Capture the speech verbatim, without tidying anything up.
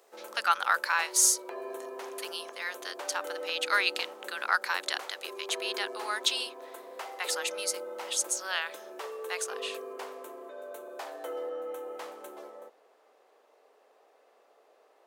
click on the archives thingy there at the top of the page, or you can go to archive dot w f h b dot org backslash music backslash.